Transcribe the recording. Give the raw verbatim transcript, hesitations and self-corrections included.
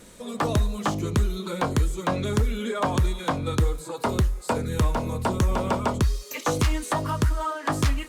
Kalmış gönülde, gözümde hülya, dilinde dört satır seni anlatır. Geçtiğim sokaklar seni